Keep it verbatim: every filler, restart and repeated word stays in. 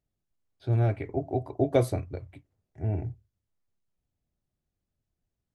そうなんだっけ、お、お、岡さんだっけ。うん。